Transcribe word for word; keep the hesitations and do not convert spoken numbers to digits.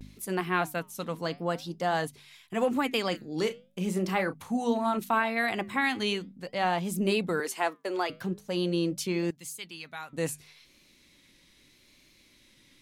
It's in the house. That's sort of like what he does. And at one point, they like lit his entire pool on fire. And apparently, uh, his neighbors have been like complaining to the city about this.